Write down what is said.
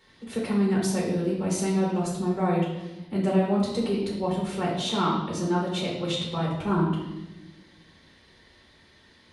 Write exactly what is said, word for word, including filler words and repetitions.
for coming up so early by saying I'd lost my road and that I wanted to get to Wattle Flat sharp as another chap wished to buy the plant.